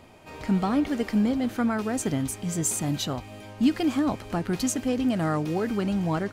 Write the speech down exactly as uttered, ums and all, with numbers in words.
combined with a commitment from our residents, is essential. You can help by participating in our award-winning water